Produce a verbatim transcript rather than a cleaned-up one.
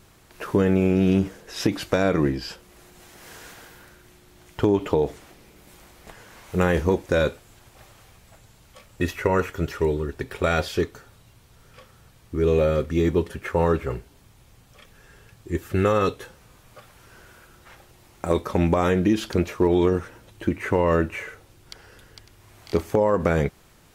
twenty-six batteries total, and I hope that this charge controller, the classic, will uh, be able to charge them. If not, I'll combine this controller to charge the far bank.